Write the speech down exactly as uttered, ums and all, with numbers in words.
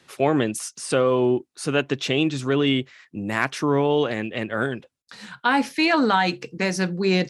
performance so so that the change is really natural and and earned? I feel like there's a weird